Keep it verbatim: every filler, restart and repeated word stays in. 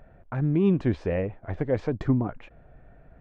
I mean to say, I think I said too much.